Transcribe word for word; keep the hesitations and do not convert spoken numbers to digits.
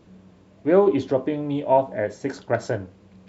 Will is dropping me off at Sixth Crescent